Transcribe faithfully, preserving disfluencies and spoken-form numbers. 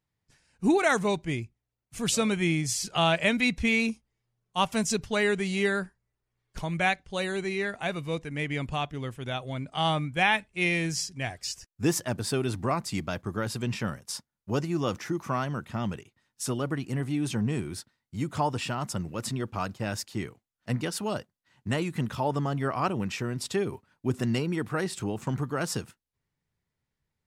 Who would our vote be for some of these? Uh, M V P, Offensive Player of the Year, Comeback Player of the Year. I have a vote that may be unpopular for that one. Um, that is next. This episode is brought to you by Progressive Insurance. Whether you love true crime or comedy, celebrity interviews or news, you call the shots on what's in your podcast queue. And guess what? Now you can call them on your auto insurance too with the Name Your Price tool from Progressive.